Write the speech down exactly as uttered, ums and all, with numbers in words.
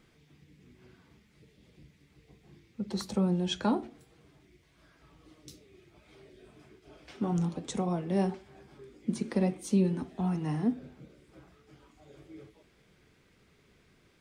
Вот устроен шкаф. Мамаға chiroyli, dekorativni oyna.